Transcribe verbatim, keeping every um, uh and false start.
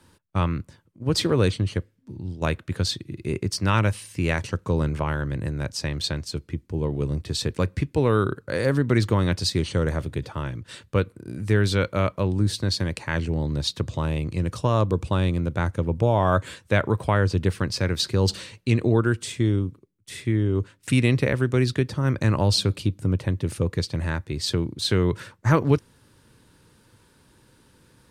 Um, what's your relationship like? Because it's not a theatrical environment in that same sense of people are willing to sit. Like people are, everybody's going out to see a show to have a good time, but there's a, a, a looseness and a casualness to playing in a club or playing in the back of a bar that requires a different set of skills in order to to feed into everybody's good time and also keep them attentive, focused, and happy. So, so how what?